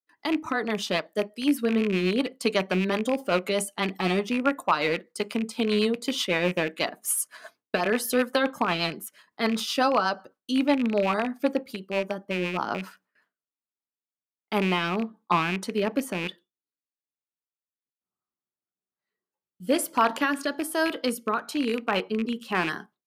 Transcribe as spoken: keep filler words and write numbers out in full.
and partnership that these women need to get the mental focus and energy required to continue to share their gifts, better serve their clients, and show up even more for the people that they love. And now, on to the episode. This podcast episode is brought to you by Indie Canna,